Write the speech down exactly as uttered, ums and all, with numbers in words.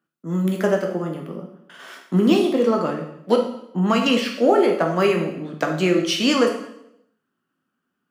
Никогда такого не было. Мне не предлагали. Вот в моей школе, там, моем, там, где я училась,